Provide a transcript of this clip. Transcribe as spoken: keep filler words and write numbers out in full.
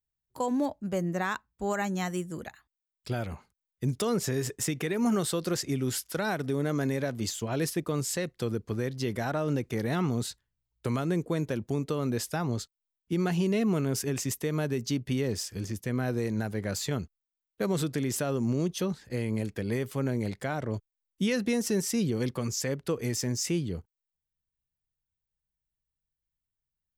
como vendrá por añadidura. Claro. Entonces, si queremos nosotros ilustrar de una manera visual este concepto de poder llegar a donde queramos, tomando en cuenta el punto donde estamos, imaginémonos el sistema de G P S, el sistema de navegación. Lo hemos utilizado mucho en el teléfono, en el carro, y es bien sencillo, el concepto es sencillo.